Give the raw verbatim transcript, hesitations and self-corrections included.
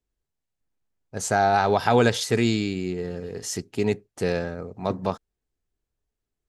بس ه- واحاول اشتري آه، سكينة آه، مطبخ.